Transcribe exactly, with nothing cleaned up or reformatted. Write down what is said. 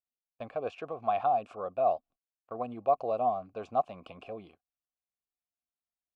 then cut a strip of my hide for a belt, for when you buckle it on, there's nothing can kill you.